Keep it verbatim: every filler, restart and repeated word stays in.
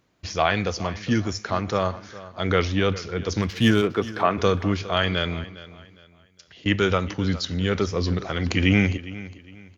sein, dass man viel riskanter engagiert, dass man viel riskanter durch einen Hebel dann positioniert ist, also mit einem geringen